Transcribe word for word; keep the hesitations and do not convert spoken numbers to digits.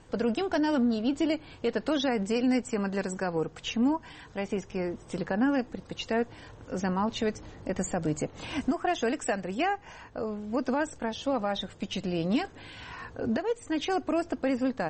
По другим каналам не видели, это тоже отдельная тема для разговора. Почему российские телеканалы предпочитают замалчивать это событие? Ну хорошо, Александр, я вот вас спрошу о ваших впечатлениях. Давайте сначала просто по результатам.